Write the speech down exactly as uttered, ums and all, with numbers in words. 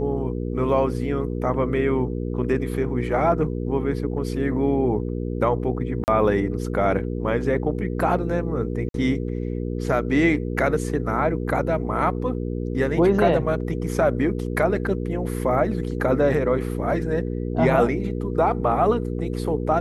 no LoLzinho tava meio com o dedo enferrujado. Vou ver se eu consigo dar um pouco de bala aí nos caras. Mas é complicado, né, mano? Tem que saber cada cenário, cada mapa. E além de Pois cada é. mapa, tem que saber o que cada campeão faz, o que cada herói faz, né? E Aham. além de tu dar bala, tu tem que soltar